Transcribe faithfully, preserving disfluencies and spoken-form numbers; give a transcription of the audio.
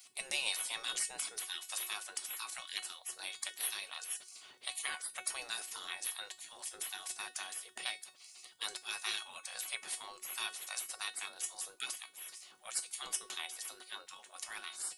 In these, the amount of symptoms found for thousands of several adults and aged sailors. It counts between their thighs and calls themselves their dirty pig, and by their orders he performed services to their genitals and buttocks, which he contemplated and handled with relish.